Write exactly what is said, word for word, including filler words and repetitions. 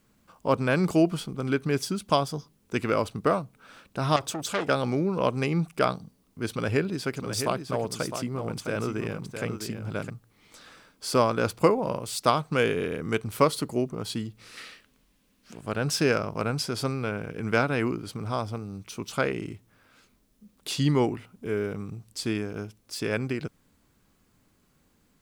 Og den anden gruppe, som den er lidt mere tidspresset, det kan være også med børn, der har to-tre gange om ugen, og den ene gang, hvis man er heldig, så kan man strække den over tre timer, mens det andet det er omkring en time halvanden. Så lad os prøve at starte med, med den første gruppe og sige, hvordan ser, hvordan ser sådan en hverdag ud, hvis man har sådan to-tre keymål øh, til, til anden del.